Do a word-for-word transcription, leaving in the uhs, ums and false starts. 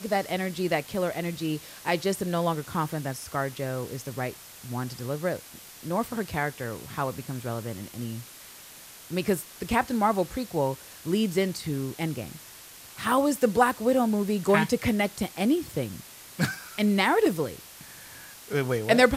that energy, that killer energy. I just am no longer confident that ScarJo is the right one to deliver it, nor for her character, how it becomes relevant in any... I mean, because the Captain Marvel prequel leads into Endgame. How is the Black Widow movie going to connect to anything? And narratively? Wait, what? And they're